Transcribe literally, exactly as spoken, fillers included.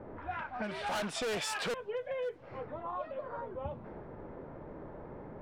and Francis took